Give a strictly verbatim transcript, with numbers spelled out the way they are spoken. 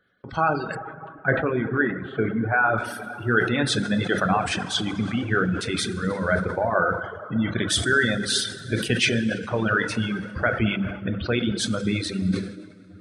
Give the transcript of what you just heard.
Positive. I totally agree. So you have here at Danson many different options. So you can be here in the tasting room or at the bar, and you could experience the kitchen and the culinary team prepping and plating some amazing